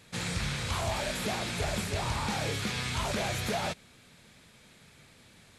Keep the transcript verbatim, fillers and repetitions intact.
I accept this life. Understand.